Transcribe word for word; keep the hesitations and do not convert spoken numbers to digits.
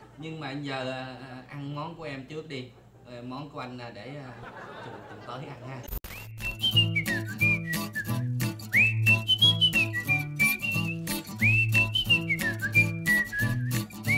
Nhưng mà giờ ăn món của em trước đi, món của anh để tuần tới ăn ha.